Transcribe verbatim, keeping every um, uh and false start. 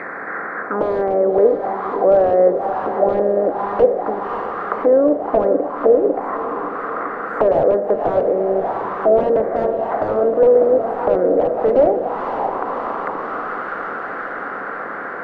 My weight was one fifty-two point eight, so that was about a four and a half pound release from yesterday.